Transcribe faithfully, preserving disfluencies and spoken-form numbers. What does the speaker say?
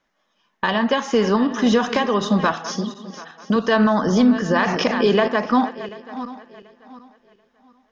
À l'intersaison, plusieurs cadres sont partis, notamment Zimczak et l'attaquant